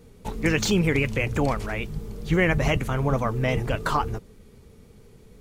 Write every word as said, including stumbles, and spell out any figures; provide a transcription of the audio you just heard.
There's a team here to get Van Dorn, right? He ran up ahead to find one of our men who got caught in the...